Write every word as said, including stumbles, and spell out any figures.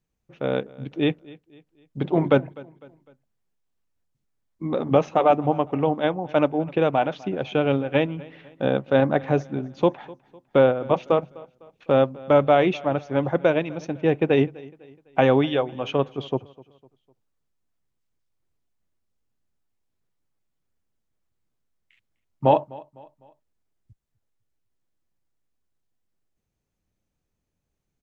فبت ايه بتقوم بدري. ب- بصحى بعد ما هم كلهم قاموا، فانا بقوم كده مع نفسي اشغل اغاني، آه، فاهم، اجهز للصبح، فبفطر، فبعيش مع نفسي. انا بحب اغاني مثلا فيها كده ايه، حيويه ونشاط في الصبح. ما هو